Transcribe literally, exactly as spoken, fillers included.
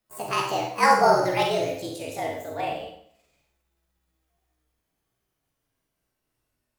have had to elbow the regular teachers out of the way.